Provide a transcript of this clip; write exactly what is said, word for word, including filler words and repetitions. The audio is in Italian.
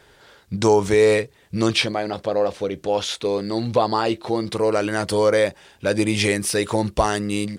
dove non c'è mai una parola fuori posto, non va mai contro l'allenatore, la dirigenza, i compagni,